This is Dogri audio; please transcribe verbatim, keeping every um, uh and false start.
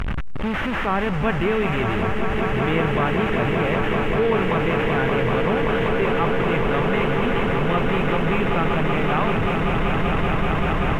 तुसी सारे बड़े होई गेदे हो, मेहरबानी करियै कोल मते स्याने बनो ते अपने कम्में गी मती गंभीरता कन्नै लाओ।